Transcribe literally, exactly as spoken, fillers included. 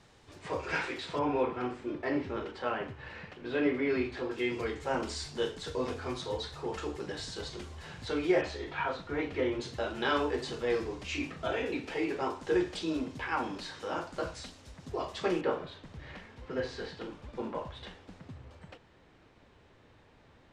Photographics far more advanced than anything at the time. It was only really till the Game Boy Advance that other consoles caught up with this system. So yes, it has great games, and now it's available cheap. I only paid about thirteen pounds for that. That's, what, twenty dollars for this system unboxed.